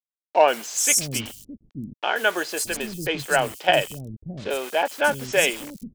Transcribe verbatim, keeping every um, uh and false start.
On sixty, our number system is based around ten, so that's not the same.